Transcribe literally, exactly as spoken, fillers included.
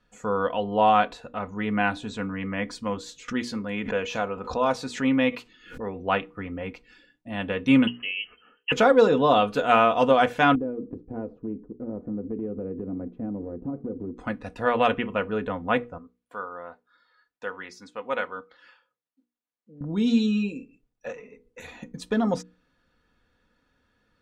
for a lot of remasters and remakes, most recently the Shadow of the Colossus remake, or Light remake, and uh, Demon's Gate, which I really loved, uh, although I found out this past week uh, from a video that I did on my channel where I talked about Blue Point that there are a lot of people that really don't like them for uh, their reasons, but whatever. We, uh, it's been almost